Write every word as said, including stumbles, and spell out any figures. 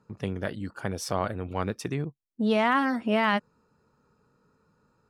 something that you kind of saw and wanted to do? Yeah, yeah.